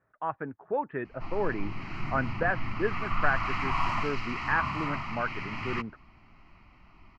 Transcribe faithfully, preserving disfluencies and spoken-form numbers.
often quoted authority on best business practices to serve the affluent market, including